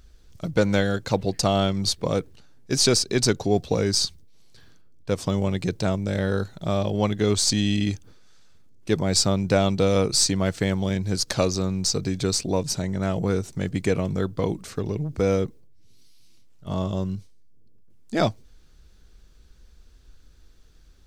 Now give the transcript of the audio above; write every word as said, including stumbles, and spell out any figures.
I've been there a couple times, but it's just it's a cool place. Definitely want to get down there. Uh, want to go see, get my son down to see my family and his cousins that he just loves hanging out with. Maybe get on their boat for a little bit. Um, yeah.